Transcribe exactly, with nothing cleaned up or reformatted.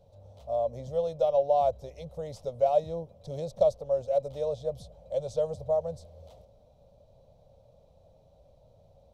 Um, he's really done a lot to increase the value to his customers at the dealerships and the service departments.